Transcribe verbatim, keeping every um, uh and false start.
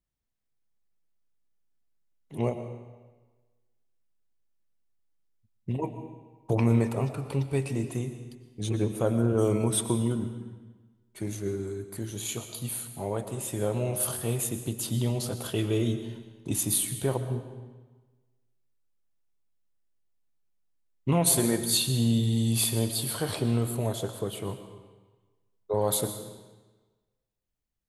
Ouais. Moi, pour me mettre un peu pompette l'été, j'ai le fameux euh, Moscow Mule que je, que je surkiffe. En vrai, t'sais, c'est vraiment frais, c'est pétillant, ça te réveille et c'est super bon. Non, c'est mes petits, c'est mes petits frères qui me le font à chaque fois, tu vois. Alors, à chaque...